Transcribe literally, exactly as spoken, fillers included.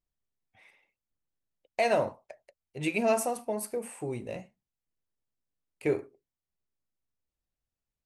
É, não. Eu digo em relação aos pontos que eu fui, né? Que eu,